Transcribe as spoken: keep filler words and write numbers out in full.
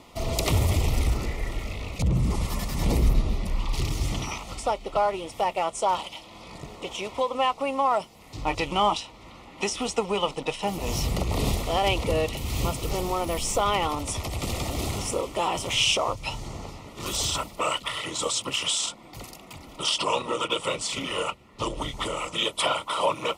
Looks like the Guardian's back outside. Did you pull them out, Queen Mora? I did not. This was the will of the Defenders. That ain't good. Must have been one of their scions. These little guys are sharp. This setback is auspicious. The stronger the defense here, the weaker the attack on Neptune.